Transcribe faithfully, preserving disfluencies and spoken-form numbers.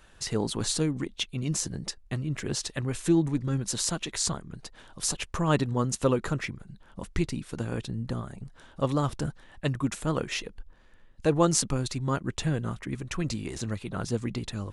These hills were so rich in incident and interest, and were filled with moments of such excitement, of such pride in one's fellow countrymen, of pity for the hurt and dying, of laughter and good fellowship, that one supposed he might return after even twenty years and recognise every detail of